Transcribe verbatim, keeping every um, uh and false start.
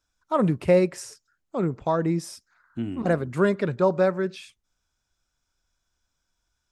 I don't do cakes. I don't do parties. Hmm. I might have a drink, an adult beverage.